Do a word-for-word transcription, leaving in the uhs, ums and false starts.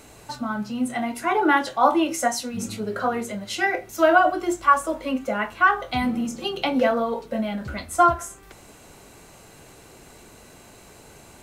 mom jeans, and I try to match all the accessories to the colors in the shirt. So I went with this pastel pink dad cap and these pink and yellow banana print socks.